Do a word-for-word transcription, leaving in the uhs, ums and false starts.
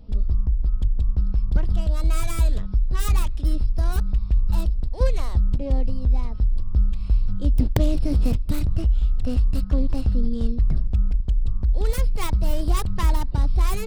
Porque ganar almas para Cristo es una prioridad. Y tú puedes ser parte de este acontecimiento. Una estrategia para pasar